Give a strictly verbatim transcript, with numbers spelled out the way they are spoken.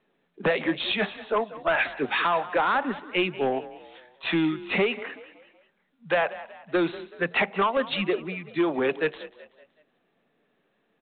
that you're just so blessed of how God is able to take that those the technology that we deal with that's